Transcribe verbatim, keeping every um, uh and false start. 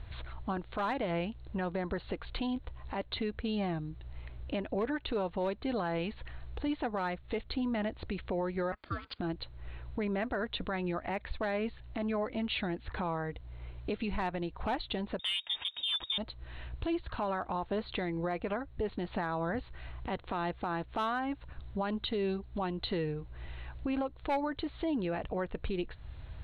on Friday, November sixteenth at two p m In order to avoid delays, please arrive fifteen minutes before your appointment. Remember to bring your x-rays and your insurance card. If you have any questions about the appointment, please call our office during regular business hours at five five five, one two one two. We look forward to seeing you at Orthopedics.